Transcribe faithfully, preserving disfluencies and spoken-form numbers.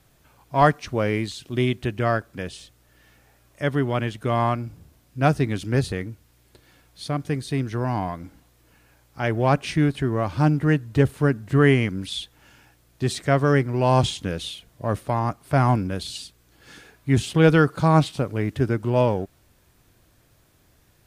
Archways lead to darkness. Everyone is gone. Nothing is missing. Something seems wrong. I watch you through a hundred different dreams, discovering lostness or fa- foundness. You slither constantly to the glow.